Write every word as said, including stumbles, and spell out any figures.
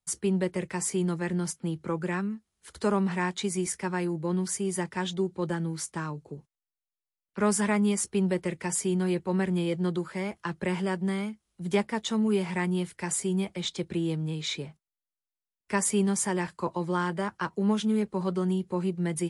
Spinbetter Casino vernostný program, v ktorom hráči získavajú bonusy za každú podanú stávku. Rozhranie Spinbetter Casino je pomerne jednoduché a prehľadné, vďaka čomu je hranie v kasíne ešte príjemnejšie. Kasíno sa ľahko ovláda a umožňuje pohodlný pohyb medzi